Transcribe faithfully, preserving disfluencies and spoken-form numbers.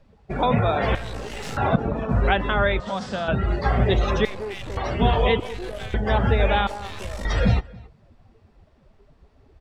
Combo. And Harry Potter, the stupid, it's nothing about